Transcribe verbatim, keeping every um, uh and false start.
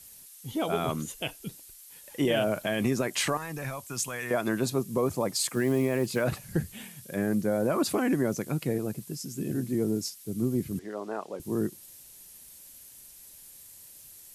Yeah, what um, was that? Yeah, yeah, and he's like trying to help this lady out, and they're just both like screaming at each other. And uh, that was funny to me. I was like, okay, like if this is the energy of this the movie from here on out, like we're